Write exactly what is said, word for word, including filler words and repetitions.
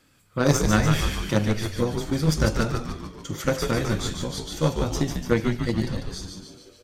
REST Knife can export without data to flat files and supports third-party debugging editors.